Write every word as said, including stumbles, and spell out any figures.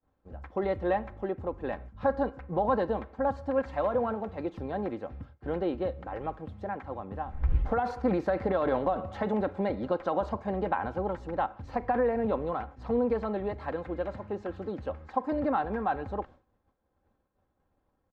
폴리에틸렌, 폴리프로필렌, 하여튼 뭐가 되든 플라스틱을 재활용하는 건 되게 중요한 일이죠. 그런데 이게 말만큼 쉽진 않다고 합니다. 플라스틱 리사이클이 어려운 건 최종 제품에 이것저것 섞여있는 게 많아서 그렇습니다. 색깔을 내는 염료나 성능 개선을 위해 다른 소재가 섞여 있을 수도 있죠. 섞여 있는 게 많으면 많을수록